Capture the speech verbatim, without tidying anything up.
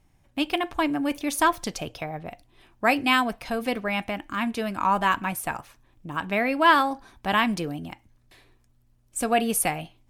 Make an appointment with yourself to take care of it. Right now with COVID rampant, I'm doing all that myself. Not very well, but I'm doing it. So what do you say?